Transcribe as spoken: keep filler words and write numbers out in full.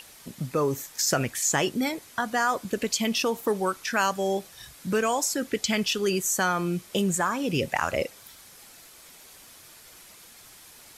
both some excitement about the potential for work travel, but also potentially some anxiety about it.